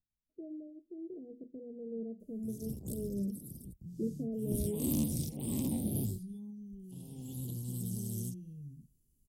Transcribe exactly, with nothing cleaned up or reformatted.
Também sem graça pela maneira como você me falou.